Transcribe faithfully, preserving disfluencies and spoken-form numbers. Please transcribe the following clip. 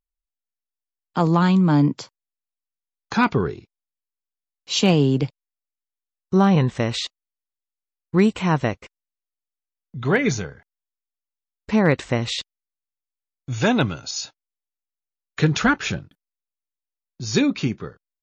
alignment, coppery, shade, lionfish, wreak havoc, grazer, parrotfish, venomous, contraption, zookeeper.